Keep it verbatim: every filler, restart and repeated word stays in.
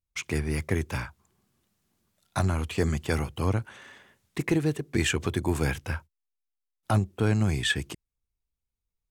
σκεύη ακριτά. Αναρωτιέμαι καιρό τώρα τι κρύβεται πίσω από την κουβέρτα. Αν το εννοείς εκεί.